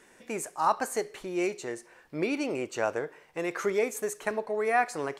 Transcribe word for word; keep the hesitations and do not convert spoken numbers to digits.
These opposite pHs meeting each other, and it creates this chemical reaction. Like